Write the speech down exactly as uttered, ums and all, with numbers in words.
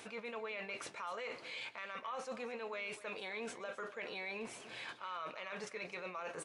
giving away a NYX palette, and I'm also giving away some earrings, leopard print earrings, um, and I'm just going to give them out at the